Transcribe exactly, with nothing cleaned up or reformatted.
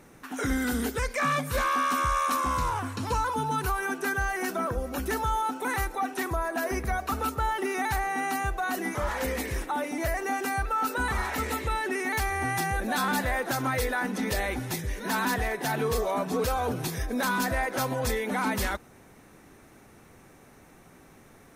Mailanjirei, naleta luo burou, naleta mulinganya.